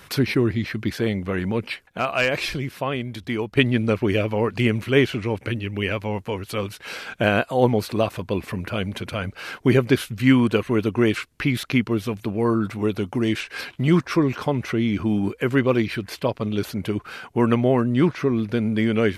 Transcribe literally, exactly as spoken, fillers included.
so sure he should be saying very much. Uh, I actually find the opinion that we have, or the inflated opinion we have of ourselves, uh, almost laughable from time to time. We have this view that we're the great peacekeepers of the world, we're the great neutral country who everybody should stop and listen to. We're no more neutral than the United